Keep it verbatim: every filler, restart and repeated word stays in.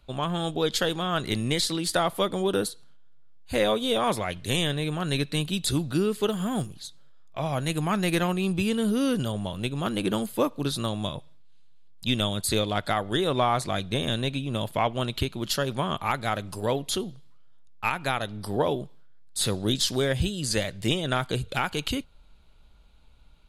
when my homeboy Trayvon initially started fucking with us, hell yeah, I was like, damn, nigga, my nigga think he too good for the homies. Oh, nigga, my nigga don't even be in the hood no more. Nigga, my nigga don't fuck with us no more. You know, until like I realized, like, damn, nigga, you know, if I want to kick it with Trayvon, I gotta grow too. I gotta grow to reach where he's at. Then I could I could kick.